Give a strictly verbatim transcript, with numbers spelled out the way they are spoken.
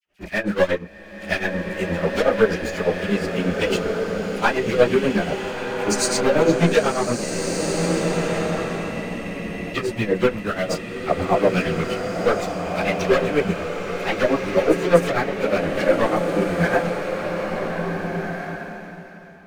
Android, and in a web registry is being patient. I enjoy doing that. It slows me down. Gives me a good grasp of how the language works. I enjoy doing it. I don't know for the fact that I ever have to do that.